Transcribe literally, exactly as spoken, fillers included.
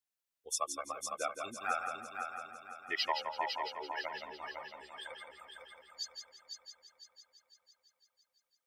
مسلما در این طرح نشانه‌ها روشن می‌شود.